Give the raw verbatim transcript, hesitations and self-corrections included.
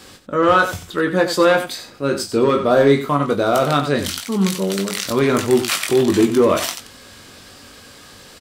Alright, three packs left. Let's do it, baby. Connor Bedard hunting. Oh my god. Are we going to pull, pull the big guy?